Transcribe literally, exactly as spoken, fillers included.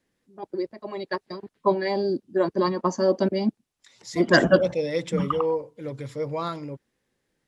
¿No tuviste comunicación con él durante el año pasado también? Sí, por supuesto. De hecho, ellos, lo que fue Juan, lo